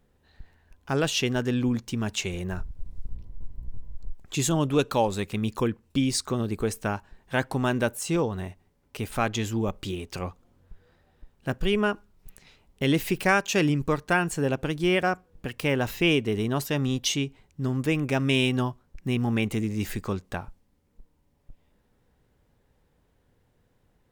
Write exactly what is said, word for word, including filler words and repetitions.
alla scena dell'ultima cena. Ci sono due cose che mi colpiscono di questa raccomandazione che fa Gesù a Pietro. La prima è l'efficacia e l'importanza della preghiera perché la fede dei nostri amici non venga meno nei momenti di difficoltà.